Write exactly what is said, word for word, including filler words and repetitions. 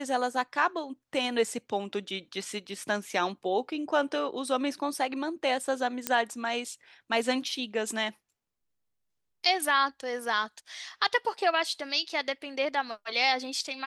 elas acabam tendo esse ponto de, de se distanciar um pouco, enquanto os homens conseguem manter essas amizades mais, mais antigas, né? Exato, exato. Até porque eu acho também que, a depender da mulher, a gente tem